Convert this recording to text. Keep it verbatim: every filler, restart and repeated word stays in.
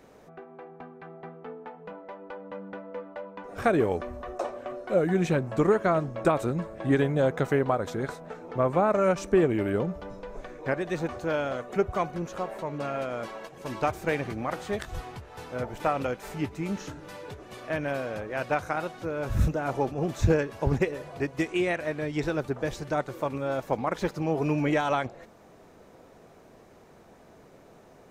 Gerrio, uh, jullie zijn druk aan datten hier in uh, Café Marktzicht. Maar waar uh, spelen jullie om? Ja, dit is het uh, clubkampioenschap van, uh, van dartvereniging Marktzicht. Uh, bestaande uit vier teams. En uh, ja, daar gaat het uh, vandaag om ons, uh, om de, de eer en uh, jezelf de beste darter van, uh, van Marktzicht te mogen noemen, een jaar lang.